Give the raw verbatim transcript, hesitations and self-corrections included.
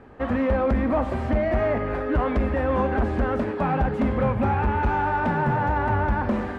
Entre eu e você, não me deu outra chance para te provar.